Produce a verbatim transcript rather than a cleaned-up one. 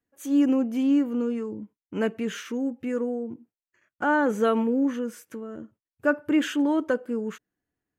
картину дивную напишу пером, а замужество, как пришло, так и ушло.